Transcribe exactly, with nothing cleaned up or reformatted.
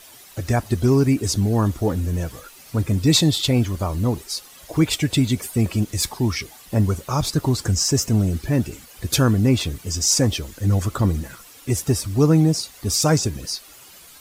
Adaptability is more important than ever. When conditions change without notice, quick strategic thinking is crucial. And with obstacles consistently impending, determination is essential in overcoming them. It's this willingness, decisiveness,